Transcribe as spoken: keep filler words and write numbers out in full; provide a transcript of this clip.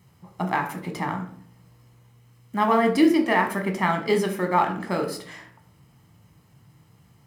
of Africa Town. Now, while I do think that Africa Town is a forgotten coast,